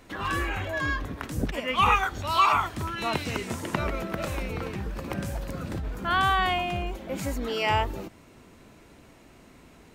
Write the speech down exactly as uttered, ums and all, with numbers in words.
Arms! Arms! Hi! This is Mia.